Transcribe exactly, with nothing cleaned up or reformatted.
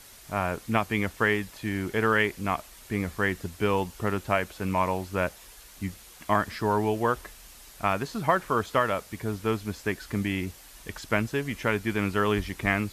uh, not being afraid to iterate, not being afraid to build prototypes and models that you aren't sure will work. Uh, this is hard for a startup because those mistakes can be expensive. You try to do them as early as you can